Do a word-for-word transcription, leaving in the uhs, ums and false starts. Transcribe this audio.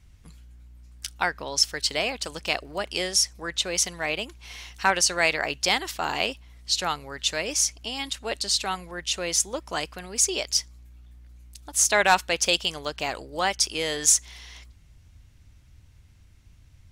Our goals for today are to look at what is word choice in writing, how does a writer identify strong word choice, and what does strong word choice look like when we see it. Let's start off by taking a look at what is